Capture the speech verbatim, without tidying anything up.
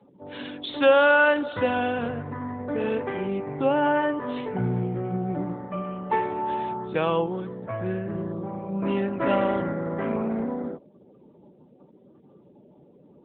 深深的一段情，叫我思念到